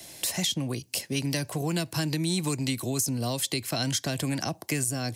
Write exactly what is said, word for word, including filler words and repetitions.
Fashion Week. Wegen der Corona-Pandemie wurden die großen Laufstegveranstaltungen abgesagt.